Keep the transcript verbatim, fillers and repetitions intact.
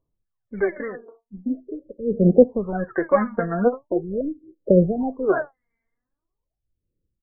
Decret. Vistos els antecedents que consten en l'expedient que els han aturat.